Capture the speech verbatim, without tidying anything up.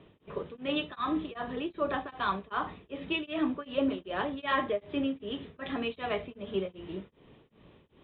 देखो तुमने ये काम किया, भले छोटा सा काम था, इसके लिए हमको ये मिल गया, ये आज डेस्टिनी थी बट हमेशा वैसी नहीं रहेगी।